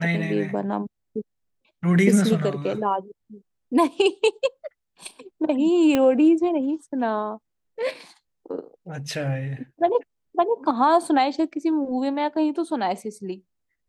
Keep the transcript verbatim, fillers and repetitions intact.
नहीं नहीं कहेंगे एक नहीं, बार नाम रोडीज में इसलिए सुना करके होगा। लाज। नहीं नहीं, रोडीज में नहीं सुना। अच्छा है ये। मैंने मैंने कहाँ सुना है, शायद किसी मूवी में या कहीं तो सुना है सिसली।